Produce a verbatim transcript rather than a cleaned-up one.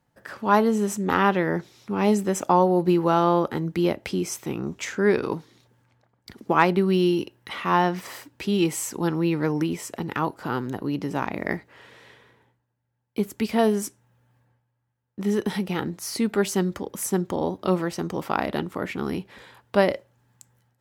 why does this matter? Why is this all will be well and be at peace thing true? Why do we have peace when we release an outcome that we desire? It's because this is, again, super simple, simple, oversimplified, unfortunately, but